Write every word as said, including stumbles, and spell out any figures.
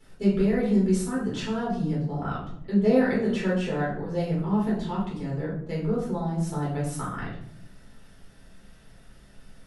They buried him beside the child he had loved, and there in the churchyard where they had often talked together, they both lie side by side.